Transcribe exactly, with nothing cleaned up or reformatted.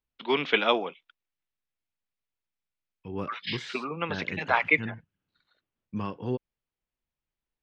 جون في الأول. هو بُص برشلونة آآ ماسكنا دعكتها. الأحكام ما هو